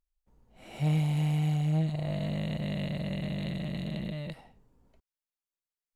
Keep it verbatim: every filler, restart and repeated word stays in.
へー。